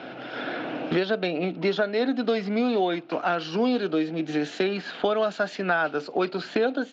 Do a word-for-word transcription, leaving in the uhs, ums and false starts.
Veja bem, de janeiro de dois mil e oito a junho de dois mil e dezesseis foram assassinadas oitocentas